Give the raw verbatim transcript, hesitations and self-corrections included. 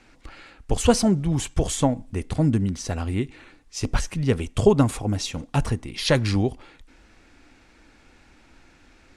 Pour soixante-douze pour cent des trente-deux mille salariés, c'est parce qu'il y avait trop d'informations à traiter chaque jour